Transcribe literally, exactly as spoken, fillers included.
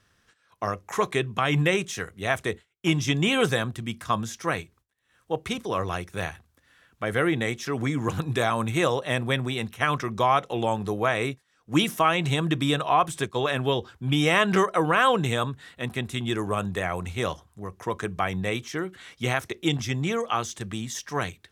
are crooked by nature. You have to engineer them to become straight. Well, people are like that. By very nature, we run downhill, and when we encounter God along the way, we find him to be an obstacle and will meander around him and continue to run downhill. We're crooked by nature. You have to engineer us to be straight.